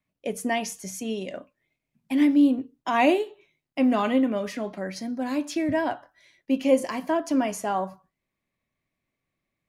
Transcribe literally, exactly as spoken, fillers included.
It's nice to see you. And I mean, I am not an emotional person, but I teared up because I thought to myself,